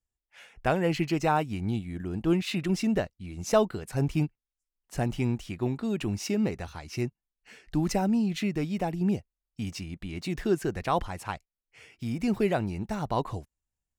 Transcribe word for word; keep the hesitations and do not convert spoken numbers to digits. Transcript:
当然是这家隐匿于伦敦市中心的云霄阁餐厅。餐厅提供各种鲜美的海鲜、独家秘制的意大利面以及别具特色的招牌菜，一定会让您大饱口福。